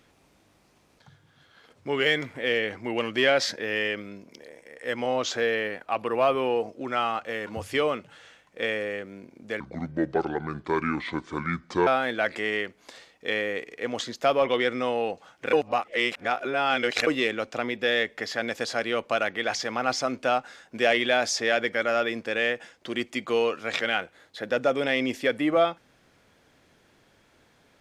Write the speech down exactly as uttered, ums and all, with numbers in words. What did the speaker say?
Muy bien, eh, muy buenos días. Eh, hemos eh, aprobado una eh, moción eh, del Grupo Parlamentario Socialista en la que eh, hemos instado al Gobierno a oye los trámites que sean necesarios para que la Semana Santa de Aila sea declarada de interés turístico regional. Se trata de una iniciativa